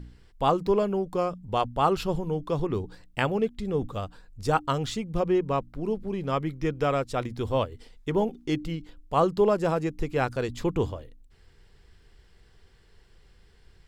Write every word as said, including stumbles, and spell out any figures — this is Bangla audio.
পালতোলা নৌকা বা পালসহ নৌকা হল এমন একটি নৌকা, যা আংশিকভাবে বা পুরোপুরি নাবিকদের দ্বারা চালিত হয় এবং এটি পালতোলা জাহাজের থেকে আকারে ছোট হয়।